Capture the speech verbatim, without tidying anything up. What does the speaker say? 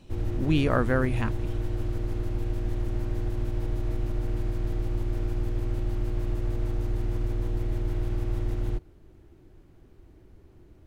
we are very happy.